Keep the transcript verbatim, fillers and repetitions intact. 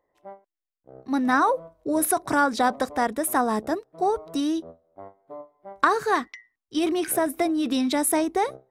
Мынау осы құрал жабдықтарды салатын қобди. Аға, ермексазды неден жасайды?